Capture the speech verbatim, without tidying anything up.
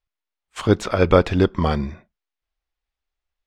Fritz Albert Lippmann